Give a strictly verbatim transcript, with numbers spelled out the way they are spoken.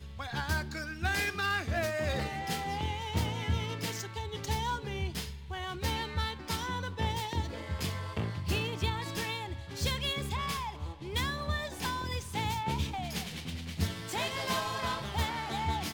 where I could lay my head. Hey, mister, can you tell me where a man might find a bed? He just grinned, shook his head, no was all he said. Take a load off Patty.